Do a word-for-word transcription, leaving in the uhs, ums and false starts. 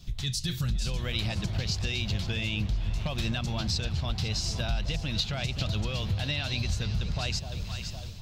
It's different. It already had the prestige of being probably the number one surf contest, uh, definitely in Australia, if not the world. And then I think it's the, the place.